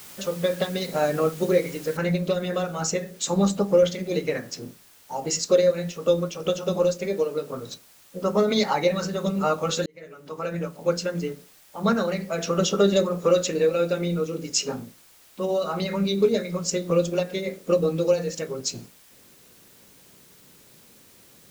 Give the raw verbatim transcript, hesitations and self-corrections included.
ছোট্ট একটা আমি নোটবুক রেখেছি, যেখানে কিন্তু আমি আমার মাসের সমস্ত খরচটা কিন্তু লিখে রাখছি। আর বিশেষ করে অনেক ছোট ছোট ছোট খরচ থেকে বড় বড় খরচ। তো তখন আমি আগের মাসে যখন আহ, খরচটা লিখে রাখলাম, তখন আমি লক্ষ্য করছিলাম যে আমার না অনেক আহ, ছোট ছোট যে কোনো খরচ ছিল, যেগুলো হয়তো আমি নজর দিচ্ছিলাম। তো আমি এখন কি করি, আমি এখন সেই খরচ গুলাকে পুরো বন্ধ করার চেষ্টা করছি।